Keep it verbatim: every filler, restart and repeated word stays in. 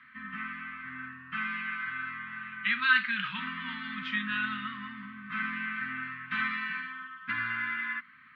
If I could hold you now.